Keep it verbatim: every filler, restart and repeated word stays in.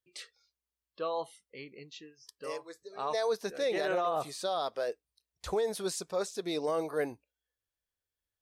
Dolph, eight inches. Dolph. It was, that was the thing. I don't know off. if you saw, but Twins was supposed to be Lundgren